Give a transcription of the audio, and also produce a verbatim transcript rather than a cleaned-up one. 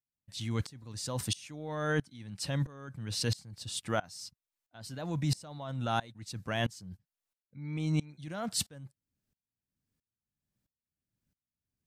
You are typically self-assured, even-tempered, and resistant to stress. Uh, so that would be someone like Richard Branson, meaning you don't spend